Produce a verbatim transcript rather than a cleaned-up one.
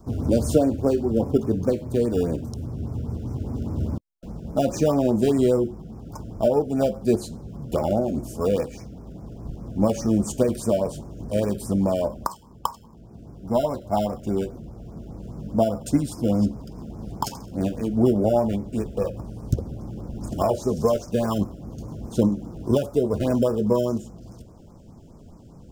That same plate we're going to put the baked potato in. Not shown on video, I opened up this darn fresh mushroom steak sauce, added some uh, garlic powder to it, about a teaspoon, and it, we're warming it up. I also brushed down some leftover hamburger buns.